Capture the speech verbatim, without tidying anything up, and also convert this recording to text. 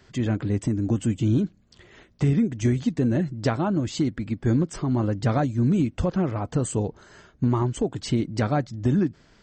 주장 글레틴 고주진 대링 조이기드네 자가노 셰피기 뻬무 참말라 자가 유미 토탄 라터소 마음속치 자가지 들